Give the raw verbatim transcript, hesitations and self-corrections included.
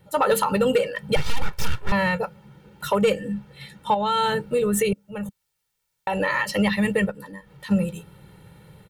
เจ้าบ่าวเจ้าสาวไม่ต้องเด่นอะอยากให้หลักฐานมาแบบเขาเด่นเพราะว่าไม่รู้สิมันกันนะฉันอยากให้มันเป็นแบบนั้นนะทำไงดี